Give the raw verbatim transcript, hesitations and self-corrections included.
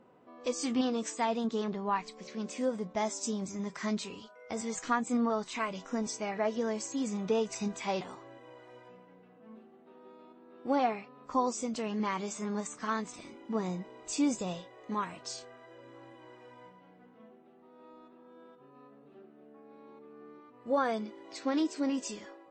It should be an exciting game to watch between two of the best teams in the country, as Wisconsin will try to clinch their regular season Big Ten title. Where, Kohl Center in Madison, Wisconsin, when, Tuesday, March first, twenty twenty-two.